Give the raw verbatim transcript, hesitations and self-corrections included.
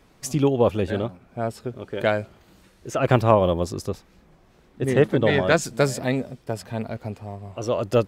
Stile Oberfläche, ja. Ne? Ja, ist okay. Geil. Ist Alcantara oder was ist das? Jetzt nee, helft mir doch nee, mal. Das, das, ist ein, das ist kein Alcantara. Also das,